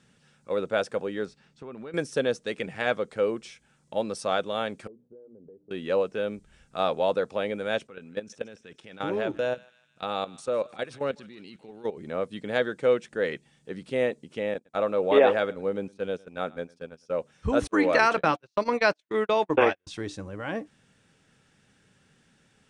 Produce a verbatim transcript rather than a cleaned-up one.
over the past couple of years. So in women's tennis, they can have a coach on the sideline, coach them, and basically yell at them uh, while they're playing in the match. But in men's tennis, they cannot Ooh. have that. Um, so I just want it to be an equal rule. You know, if you can have your coach, great. If you can't, you can't. I don't know why yeah. they have it in women's tennis and not men's tennis. So who that's freaked out about this? Someone got screwed over by this recently, right?